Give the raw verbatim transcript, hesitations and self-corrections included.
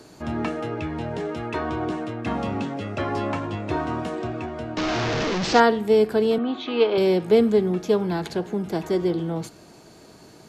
Salve cari amici e benvenuti a un'altra puntata del nostro